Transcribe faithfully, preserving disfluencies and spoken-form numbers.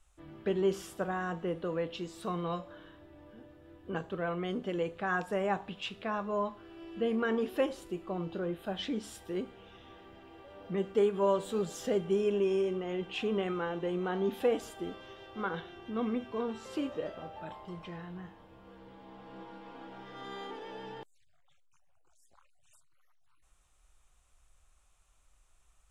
per le strade dove ci sono naturalmente le case e appiccicavo dei manifesti contro i fascisti. Mettevo sul sedili nel cinema dei manifesti, ma non mi considero partigiana.